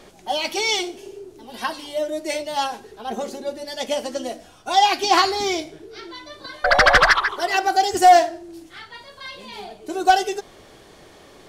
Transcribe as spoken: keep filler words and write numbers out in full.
আকি আমার হালি এর দেই না আমার হসুর দেই না দেখে আছে কেনে ওই আকি হালি আরে আপা করে গেছে আপা তো বাইরে তুমি করে কি